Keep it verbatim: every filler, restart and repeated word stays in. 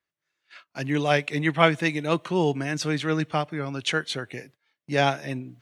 And you're like, and you're probably thinking, oh, cool, man. So he's really popular on the church circuit. Yeah, and